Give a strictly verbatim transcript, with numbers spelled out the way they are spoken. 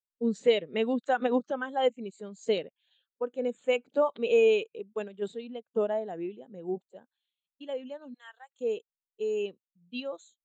Un ser, me gusta, me gusta más la definición ser, porque en efecto, eh, eh, bueno, yo soy lectora de la Biblia, me gusta, y la Biblia nos narra que eh, Dios